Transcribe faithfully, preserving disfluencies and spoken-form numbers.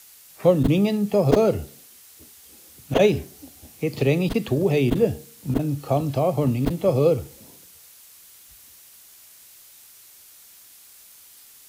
Honningen til hør. Nei, jeg trenger ikke to hele, men kan ta honningen til hør.